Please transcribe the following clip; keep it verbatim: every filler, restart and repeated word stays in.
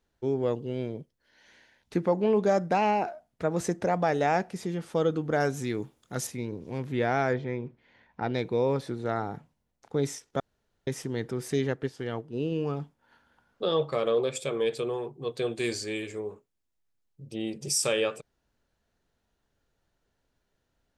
ou algum, tipo, algum lugar dá para você trabalhar que seja fora do Brasil, assim, uma viagem a negócios, a conhec- conhecimento, ou seja, a pessoa em alguma. Não, cara, honestamente, eu não, não tenho desejo de, de sair